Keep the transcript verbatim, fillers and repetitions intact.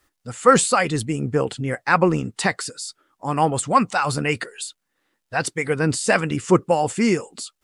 The first site is being built near Abilene, Texas, on almost one thousand acres. That's bigger than seventy football fields.